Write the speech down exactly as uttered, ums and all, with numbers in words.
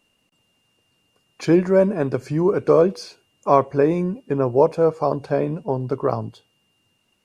Children and a few adults are playing in a water fountain on the ground.